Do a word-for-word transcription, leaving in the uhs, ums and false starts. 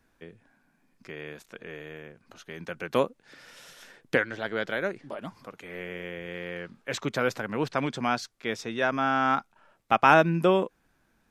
que, eh, pues que interpretó, pero no es la que voy a traer hoy. Bueno, porque he escuchado esta que me gusta mucho más, que se llama Papando